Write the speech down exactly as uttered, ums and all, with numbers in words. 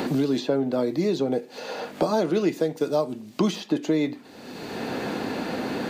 really sound ideas on it. But I really think that that would boost the trade